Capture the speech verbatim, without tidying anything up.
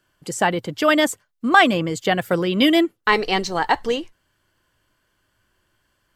decided to join us. My name is Jennifer Lee Noonan. I'm Angela Epley.